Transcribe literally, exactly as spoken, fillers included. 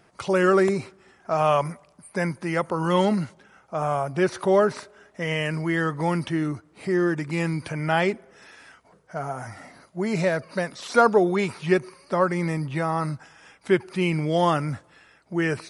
clearly um, than the upper room uh, discourse, and we are going to hear it again tonight. Uh, we have spent several weeks just starting in John fifteen one with